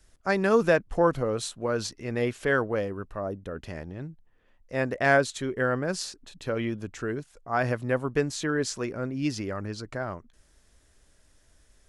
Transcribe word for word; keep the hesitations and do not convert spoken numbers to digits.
"I know that Porthos was in a fair way," replied D'Artagnan, "and as to Aramis, to tell you the truth, I have never been seriously uneasy on his account."